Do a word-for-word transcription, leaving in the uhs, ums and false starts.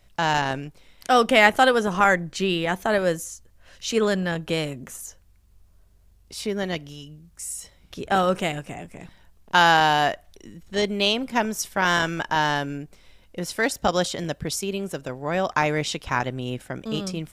Um, okay, I thought it was a hard G. I thought it was Sheila Giggs. Sheila Giggs. Oh, okay, okay, okay. Uh, the name comes from, um, it was first published in the Proceedings of the Royal Irish Academy from mm. eighteen